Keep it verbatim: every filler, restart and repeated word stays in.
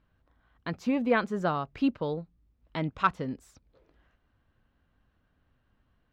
And two of the answers are people and patents.